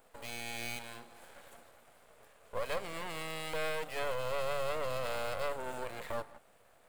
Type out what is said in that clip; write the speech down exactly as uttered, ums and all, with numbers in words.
ولما جاءهم الحق